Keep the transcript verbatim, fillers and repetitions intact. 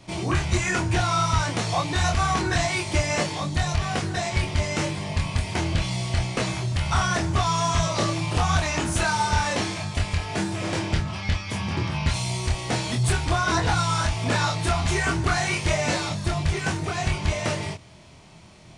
With you gone, I'll never make it, I'll never make it. I fall apart inside. You took my heart, now don't you break it, now don't you break it.